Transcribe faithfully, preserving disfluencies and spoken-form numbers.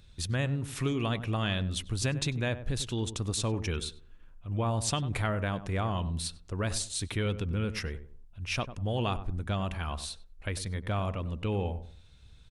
His men flew like lions, presenting their pistols to the soldiers, and while some carried out the arms, the rest secured the military and shut them all up in the guardhouse, placing a guard on the door.